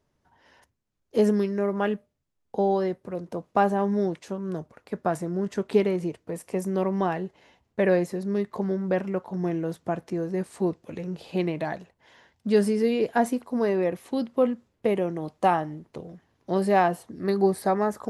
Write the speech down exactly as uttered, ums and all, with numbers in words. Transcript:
Es muy normal o de pronto pasa mucho, no porque pase mucho quiere decir pues que es normal, pero eso es muy común verlo como en los partidos de fútbol en general. Yo sí soy así como de ver fútbol, pero no tanto. O sea, s- me gusta más